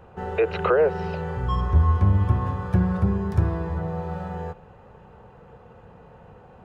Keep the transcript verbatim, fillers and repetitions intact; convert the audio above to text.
It's Chris.